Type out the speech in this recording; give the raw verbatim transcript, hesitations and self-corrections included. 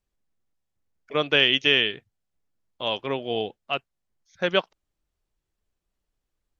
그런데 이제, 어, 그러고, 아, 새벽